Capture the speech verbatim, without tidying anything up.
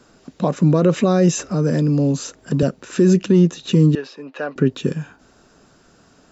Apart from butterflies, other animals adapt physically to changes in temperature.